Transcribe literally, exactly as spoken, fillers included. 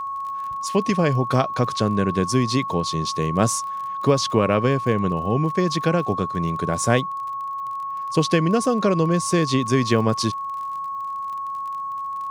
Spotify ほか各チャンネルで随時更新しています。詳しくはラブ エフエム のホームページからご確認ください。そして皆さんからのメッセージ随時お待ち